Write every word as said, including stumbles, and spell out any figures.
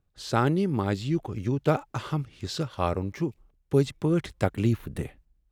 سانہِ ماضی یُک یوٗتاہ اہم حصہٕ ہارُن چُھ پٔزۍ پٲٹھۍ تکلیف دہ ۔